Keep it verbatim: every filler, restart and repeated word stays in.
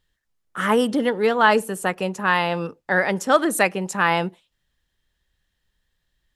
I didn't realize the second time or until the second time